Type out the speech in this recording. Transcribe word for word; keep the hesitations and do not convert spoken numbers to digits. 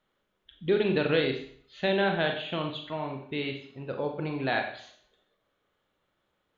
During the race, Senna had shown strong pace in the opening laps.